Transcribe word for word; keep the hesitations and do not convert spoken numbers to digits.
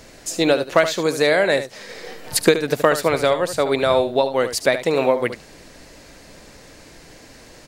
You know, the pressure was there, and it, it's good that the first one is over, so we know what we're expecting and what we're